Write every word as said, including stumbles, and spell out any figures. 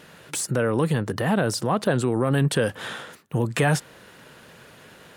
that are looking at the data is a lot of times we'll run into, well, guess